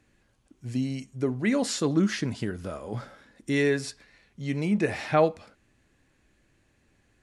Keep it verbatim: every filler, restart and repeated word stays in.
The, the real solution here, though, is you need to help